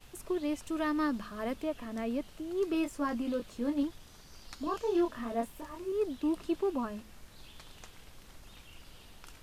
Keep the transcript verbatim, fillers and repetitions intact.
यसको रेस्टुराँमा भारतीय खाना यति बेस्वादिलो थियो नि, म त यो खाएर साह्रै दुखी पो भएँ।